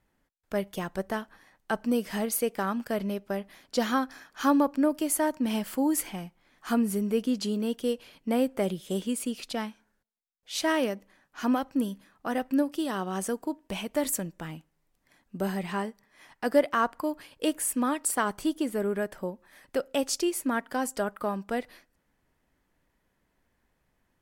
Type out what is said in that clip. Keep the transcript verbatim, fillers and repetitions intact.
پر کیا پتہ اپنے گھر سے کام کرنے پر، جہاں ہم اپنوں کے ساتھ محفوظ ہیں، ہم زندگی جینے کے نئے طریقے ہی سیکھ جائیں۔ شاید ہم اپنی اور اپنوں کی آوازوں کو بہتر سن پائیں۔ بہرحال اگر آپ کو ایک سمارٹ ساتھی کی ضرورت ہو تو H T smart cost dot com پر